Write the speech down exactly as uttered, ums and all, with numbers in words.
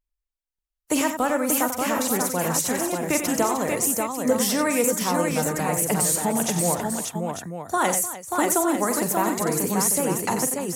They have buttery soft cashmere sweaters starting at fifty dollars, luxurious Italian leather bags, and so much more. Plus, Quince only works with factories that use safe, ethical